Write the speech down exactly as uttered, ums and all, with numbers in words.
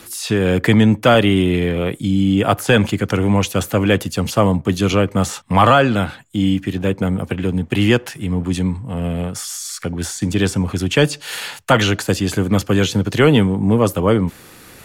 комментарии и оценки, которые вы можете оставлять и тем самым поддержать нас морально и передать нам определенный привет, и мы будем э, с, как бы с интересом их изучать. Также, кстати, если вы нас поддержите на Патреоне, мы вас добавим